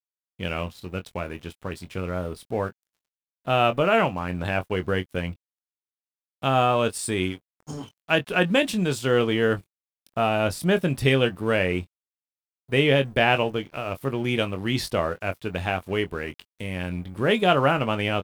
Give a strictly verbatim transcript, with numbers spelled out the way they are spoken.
You know, so that's why they just price each other out of the sport. Uh, but I don't mind the halfway break thing. Uh, let's see. I, I'd mentioned this earlier. Uh, Smith and Taylor Gray, they had battled uh, for the lead on the restart after the halfway break. And Gray got around him on the out,